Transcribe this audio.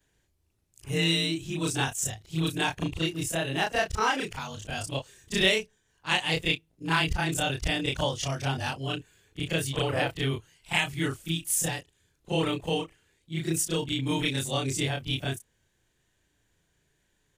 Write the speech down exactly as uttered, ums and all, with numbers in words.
he, he was not set. He was not completely set. And at that time in college basketball, today, I, I think nine times out of ten, they call it charge on that one because you don't have to have your feet set, quote unquote. You can still be moving as long as you have defense.